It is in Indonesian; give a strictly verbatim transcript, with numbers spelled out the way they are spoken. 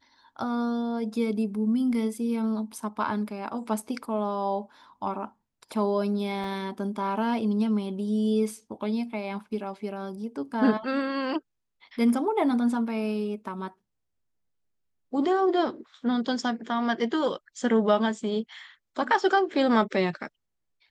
Eee, jadi booming nggak sih yang sapaan kayak, oh pasti kalau ora cowoknya tentara ininya medis, pokoknya kayak yang viral-viral gitu kan. Mm-mm. Dan kamu udah nonton sampai tamat? Udah, udah nonton sampai tamat itu seru banget sih. Kakak suka film apa ya, Kak?